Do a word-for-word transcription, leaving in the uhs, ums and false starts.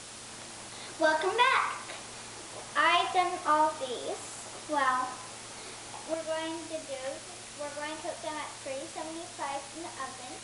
Welcome back. I've done all these. Well, we're going to do, we're going to cook them at three seventy-five in the oven.